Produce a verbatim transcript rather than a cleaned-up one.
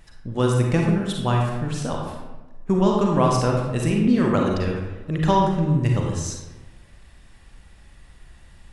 was the governor's wife herself, who welcomed Rostov as a near relative and called him Nicholas.